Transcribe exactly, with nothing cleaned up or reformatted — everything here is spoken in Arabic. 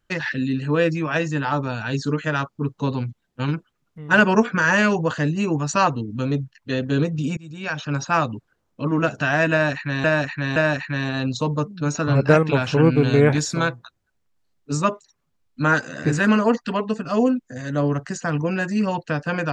رايح للهوايه دي وعايز يلعبها، عايز يروح يلعب كره قدم، تمام. انا مم. بروح معاه وبخليه وبساعده، بمد ب- بمد ايدي دي عشان اساعده. اقول له لا تعالى، احنا احنا احنا نظبط ما مثلا ده اكل المفروض عشان اللي يحصل. جسمك. بالظبط. ما زي ما انا قلت برضو في الاول، آه، لو ركزت على الجمله دي، هو بتعتمد